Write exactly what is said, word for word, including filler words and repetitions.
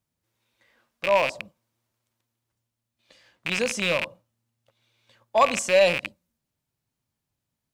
Próximo. Diz assim, ó. Observe